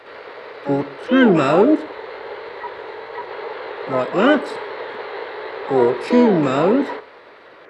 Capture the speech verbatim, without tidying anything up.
for tune mode, like that, or tune mode,